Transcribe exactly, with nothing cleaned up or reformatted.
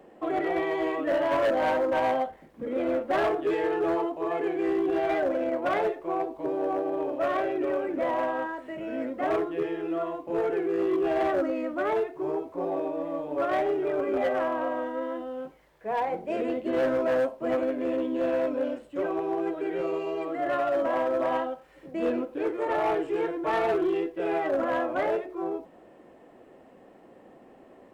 Brigangelo porvinjeli vaj kuku vaj lulja, brigangelo porvinjeli vaj kuku vaj lulja. Kadirgelo porvinjeli stjudri dralala, dimti draži palitela vaj kuku.